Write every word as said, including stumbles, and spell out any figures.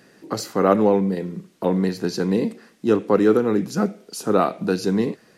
Es farà anualment, el mes de gener, i el període analitzat serà de gener